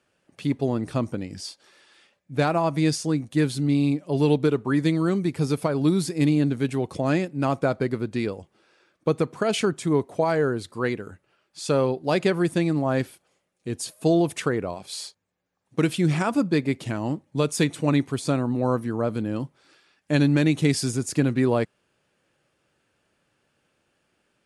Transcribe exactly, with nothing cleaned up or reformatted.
people and companies. That obviously gives me a little bit of breathing room, because if I lose any individual client, not that big of a deal. But the pressure to acquire is greater. So like everything in life, it's full of trade-offs. But if you have a big account, let's say twenty percent or more of your revenue, and in many cases, it's going to be like